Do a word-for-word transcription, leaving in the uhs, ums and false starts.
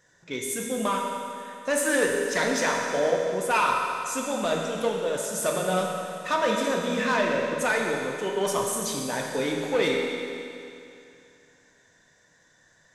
给师父吗？但是想一想，佛菩萨师父们注重的是什么呢？他们已经很厉害了，不在意我们做多少事情来回馈